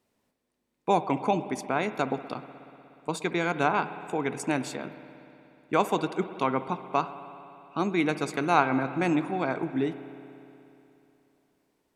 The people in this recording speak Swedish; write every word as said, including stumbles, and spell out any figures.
Bakom Kompisberget där borta. Vad ska vi göra där? Frågade Snällkjell. Jag har fått ett uppdrag av pappa. Han vill att jag ska lära mig att människor är olika.